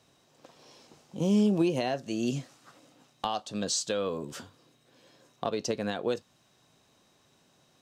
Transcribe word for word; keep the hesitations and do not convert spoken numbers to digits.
And we have the Optimus stove. I'll be taking that with